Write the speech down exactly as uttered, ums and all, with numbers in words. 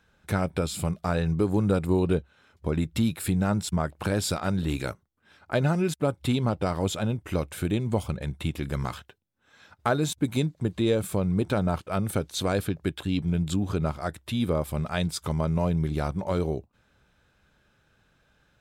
das von allen bewundert wurde: Politik, Finanzmarkt, Presse, Anleger. Ein Handelsblatt-Team hat daraus einen Plot für den Wochenendtitel gemacht. Alles beginnt mit der von Mitternacht an verzweifelt betriebenen Suche nach Aktiva von eins Komma neun Milliarden Euro.